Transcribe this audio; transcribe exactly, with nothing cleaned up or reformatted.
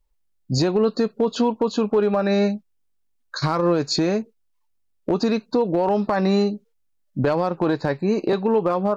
যেগুলোতে প্রচুর প্রচুর পরিমাণে ক্ষার রয়েছে, অতিরিক্ত গরম পানি ব্যবহার করে থাকি। এগুলো ব্যবহার